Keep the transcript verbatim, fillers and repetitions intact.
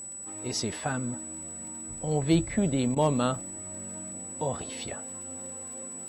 et ces femmes ont vécu des moments horrifiants.